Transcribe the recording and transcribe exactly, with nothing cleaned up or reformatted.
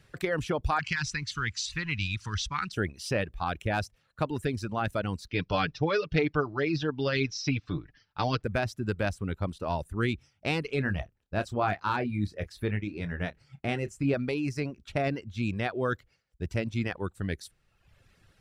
Mark Arum Show podcast. Thanks for Xfinity for sponsoring said podcast. A couple of things in life I don't skimp on. Toilet paper, razor blades, seafood. I want the best of the best when it comes to all three. And internet. That's why I use Xfinity Internet. And it's the amazing ten G network. The ten G network from Xfinity.